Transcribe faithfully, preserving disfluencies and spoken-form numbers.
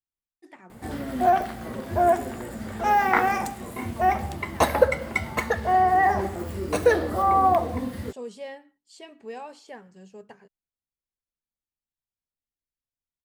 打不过。首先，先不要想着说打。